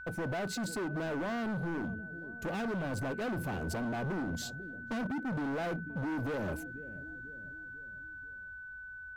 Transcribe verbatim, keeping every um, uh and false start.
For Bauchi State, na one home to animals like elephants and baboons, and people dey like go there.